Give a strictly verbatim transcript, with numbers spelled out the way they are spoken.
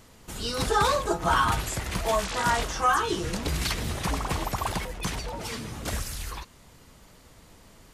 Use all the bombs, or die trying.